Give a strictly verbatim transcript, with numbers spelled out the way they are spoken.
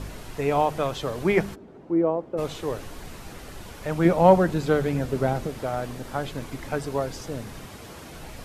They all fell short. We, we all fell short. And we all were deserving of the wrath of God and the punishment because of our sin.